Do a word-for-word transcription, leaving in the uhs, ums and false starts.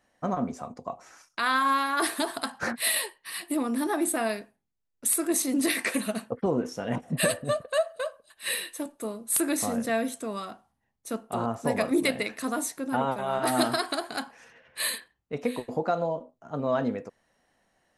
ななみさんとか。あー、でも、ななみさん、すぐ死んじゃうから、そうでしたね。ちょっと、すぐ死んはい。じゃう人は、ちょっああ、と、なんそうか見ててなんですね。悲しくなるから。ああ、え、結構他の、あのアニメとか